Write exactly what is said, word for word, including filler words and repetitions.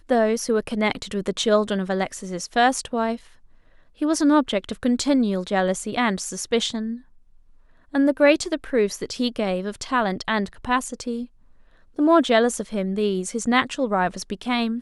those who were connected with the children of Alexis's first wife, he was an object of continual jealousy and suspicion. And the greater the proofs that he gave of talent and capacity, the more jealous of him these his natural rivals became.